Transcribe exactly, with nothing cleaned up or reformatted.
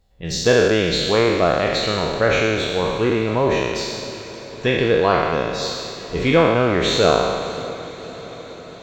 Instead of being swayed by external pressures or fleeting emotions, think of it like this. If you don't know yourself,